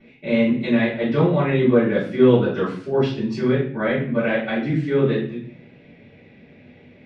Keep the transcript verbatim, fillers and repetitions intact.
And and I, I don't want anybody to feel that they're forced into it, right? But I, I do feel that